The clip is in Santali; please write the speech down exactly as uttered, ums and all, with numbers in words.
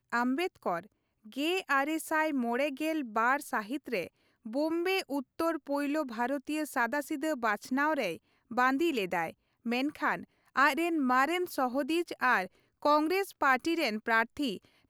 ᱟᱢᱵᱮᱫᱽᱠᱚᱨ ᱜᱮᱼᱟᱨᱮ ᱥᱟᱭ ᱢᱚᱲᱮ ᱜᱮᱞ ᱵᱟᱨ ᱥᱟᱹᱦᱤᱛ ᱨᱮ ᱵᱚᱢᱵᱮ ᱩᱛᱛᱚᱨ ᱯᱳᱭᱞᱳ ᱵᱷᱟᱨᱚᱛᱤᱭᱚ ᱥᱟᱫᱟᱥᱤᱫᱟᱹ ᱵᱟᱪᱷᱱᱟᱣ ᱨᱮᱭ ᱵᱟᱹᱫᱤ ᱞᱮᱫᱟᱭ, ᱢᱮᱱᱠᱷᱟᱱ ᱟᱡᱨᱮᱱ ᱢᱟᱨᱮᱱ ᱥᱚᱦᱚᱫᱤᱡ ᱟᱨ ᱠᱚᱝᱜᱨᱮᱥ ᱯᱟᱨᱴᱤ ᱨᱮᱱ ᱯᱨᱟᱨᱛᱷᱤ